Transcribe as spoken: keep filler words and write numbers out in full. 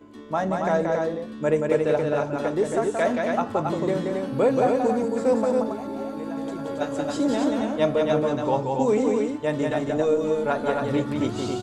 Manakala mereka telah melakukan desakan apabila berlakunya kematian lelaki bangsa Cina yang bernama Gong Hui yang didakwa rakyat British.